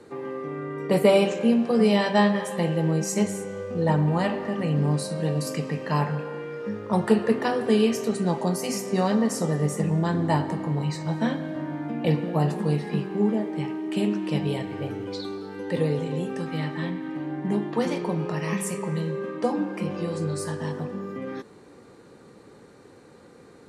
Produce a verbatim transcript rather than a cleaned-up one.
Desde el tiempo de Adán hasta el de Moisés, la muerte reinó sobre los que pecaron, aunque el pecado de estos no consistió en desobedecer un mandato como hizo Adán, el cual fue figura de aquel que había de venir. Pero el delito de Adán no puede compararse con el don que Dios nos ha dado.